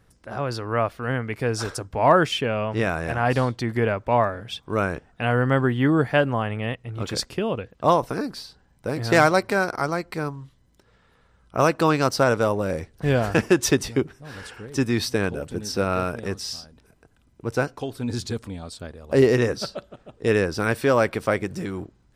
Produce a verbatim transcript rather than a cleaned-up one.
that was a rough room because it's a bar show. Yeah, yeah. And I don't do good at bars. Right. And I remember you were headlining it, and you okay. just killed it. Oh, thanks. Thanks. Yeah, yeah I like. Uh, I like. Um, I like going outside of L A. Yeah. to do. Yeah. Oh, that's great. To do stand up. It's. Uh, it's. Outside. What's that? Colton is definitely outside L A. It is. It is, and I feel like if I could do